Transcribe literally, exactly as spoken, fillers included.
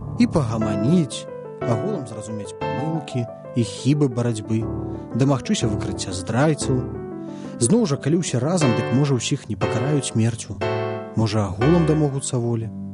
і пагаманіць, агулам зразумець памылкі і хібы барацьбы, дамагчыся выкрыцця здрайцаў. Зноў жа, калі ўсе разам, дык можа ўсіх не пакараюць смерцю. Можа, агулам дамогуцца волі.